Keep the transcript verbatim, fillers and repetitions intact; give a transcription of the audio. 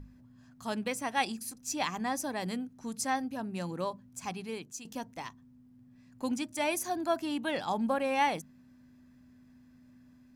건배사가 익숙치 않아서라는 구차한 변명으로 자리를 지켰다. 공직자의 선거 개입을 엄벌해야 할